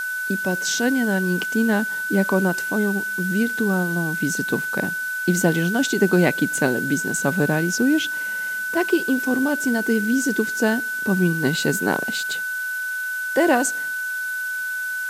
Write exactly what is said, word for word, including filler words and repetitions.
i patrzenie na LinkedIna jako na Twoją wirtualną wizytówkę. I w zależności tego, jaki cel biznesowy realizujesz, takie informacje na tej wizytówce powinny się znaleźć. Teraz